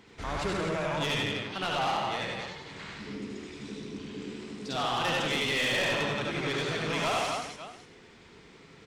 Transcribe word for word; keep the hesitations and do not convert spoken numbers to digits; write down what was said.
아, 키워줄까요? 예. 하나가. 예. 자, 아래쪽에 이제, 어디까지 되겠어요? 우리가?